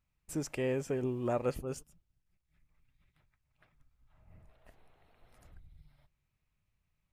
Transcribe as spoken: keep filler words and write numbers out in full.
Es que es el- la respuesta.